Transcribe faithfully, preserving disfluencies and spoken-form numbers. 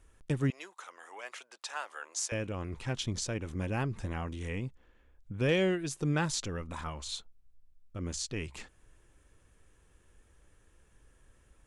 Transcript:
Every newcomer who entered the tavern said on catching sight of Madame Thénardier, "There is the master of the house." A mistake.